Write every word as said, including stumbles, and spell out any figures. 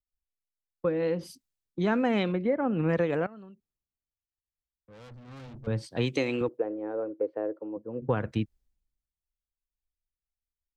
Pues ya me, me dieron, me regalaron un... Pues ahí tengo planeado empezar como que un cuartito.